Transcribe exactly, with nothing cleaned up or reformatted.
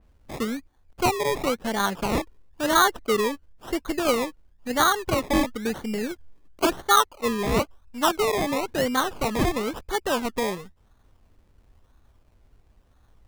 श्री चंद्रशेखर आजाद, રાજગુરુ, સુખદેવ, રામપ્રસાદ બિસ્મિલ, અશફાક ઉલ્લાહ વગેરેનો તેમાં સમાવેશ થતો હતો.